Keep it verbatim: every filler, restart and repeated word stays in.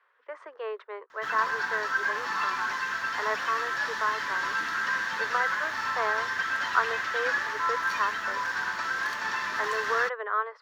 This engagement without reserve with any promise, and I promise to abide by it, is my first fail on the faith of a good Catholic, and the word of an honest